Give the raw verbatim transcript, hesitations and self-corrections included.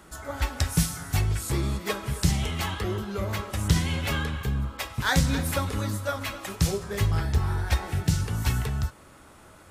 Savior, oh Lord, I need some wisdom to open my eyes.